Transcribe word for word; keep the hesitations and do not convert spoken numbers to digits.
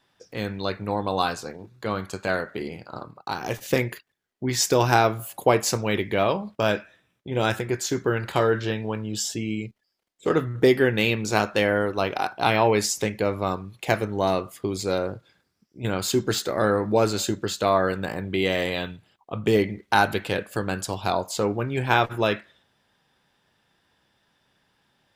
in like normalizing going to therapy. Um, I think we still have quite some way to go, but you know, I think it's super encouraging when you see sort of bigger names out there. Like I, I always think of um, Kevin Love, who's a you know superstar, or was a superstar in the N B A and a big advocate for mental health. So when you have like